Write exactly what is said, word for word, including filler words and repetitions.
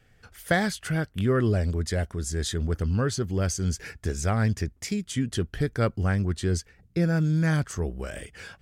Fast-track your language acquisition with immersive lessons designed to teach you to pick up languages in a natural way.